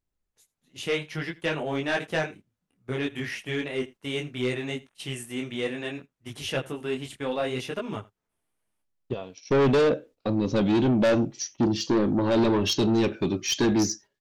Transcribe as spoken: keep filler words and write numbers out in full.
şey çocukken oynarken böyle düştüğün, ettiğin, bir yerini çizdiğin, bir yerinin dikiş atıldığı hiçbir olay yaşadın mı? Ya şöyle anlatabilirim. Ben küçükken işte mahalle maçlarını yapıyorduk. İşte biz